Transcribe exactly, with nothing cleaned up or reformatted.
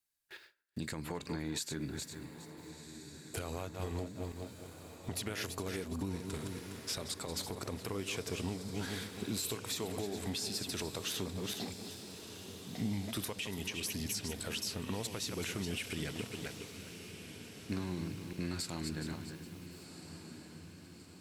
некомфортно и стыдно. Да ладно, ну, у тебя же в голове было-то, сам сказал, сколько там, трое, четверо, ну, столько всего в голову вместить тяжело, так что тут вообще нечего стыдиться, мне кажется. Но спасибо большое, мне очень приятно. Ну, на самом деле.